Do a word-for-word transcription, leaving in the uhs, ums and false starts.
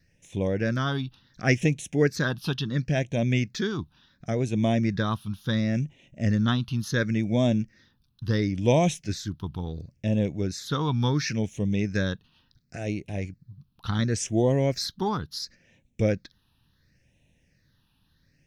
Florida. And I, I think sports had such an impact on me, too. I was a Miami Dolphin fan, and in nineteen seventy-one, they lost the Super Bowl. And it was so emotional for me that I, I kind of swore off sports. But